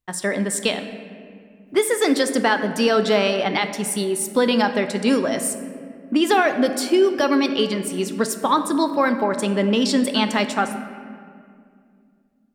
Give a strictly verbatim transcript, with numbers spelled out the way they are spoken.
in the skip. This isn't just about the D O J and F T C splitting up their to-do lists. These are the two government agencies responsible for enforcing the nation's antitrust